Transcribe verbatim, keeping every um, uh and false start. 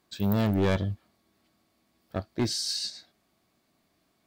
fungsinya biar praktis.